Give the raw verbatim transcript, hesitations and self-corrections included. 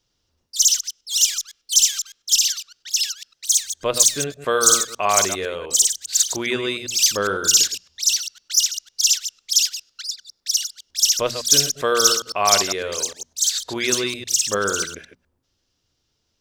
Bustin' Fur Audio, Squealy Bird. Bustin' Fur Audio, Squealy Bird.